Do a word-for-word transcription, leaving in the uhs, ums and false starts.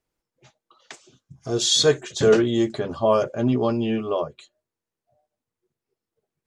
As secretary you can hire anyone you like.